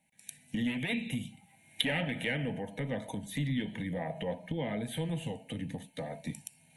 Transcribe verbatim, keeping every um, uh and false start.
Gli eventi chiave che hanno portato al Consiglio privato attuale sono sotto riportati.